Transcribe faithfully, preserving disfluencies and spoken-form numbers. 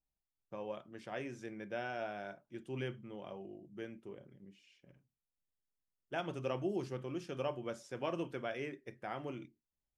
فهو مش عايز ان ده يطول ابنه او بنته، يعني مش. لا ما تضربوش، ما تقولوش يضربه، بس برضه بتبقى ايه التعامل.